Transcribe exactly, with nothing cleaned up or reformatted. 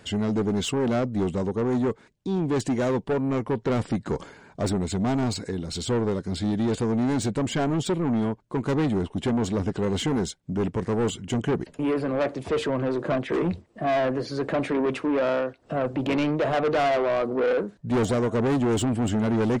Nacional de Venezuela, Diosdado Cabello, investigado por narcotráfico. Hace unas semanas, el asesor de la Cancillería estadounidense, Tom Shannon, se reunió con Cabello. Escuchemos las declaraciones del portavoz John Kirby. He is an elected official in his country. Uh, this is a country which we are uh, beginning to have a dialogue with. Diosdado Cabello es un funcionario electo